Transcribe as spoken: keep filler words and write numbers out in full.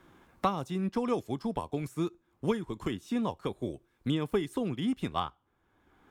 大金周六福珠宝公司为回馈新老客户，免费送礼品啦！